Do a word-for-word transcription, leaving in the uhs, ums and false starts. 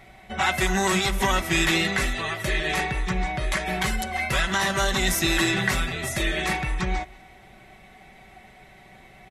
I feel move you for feeling. Where my money city.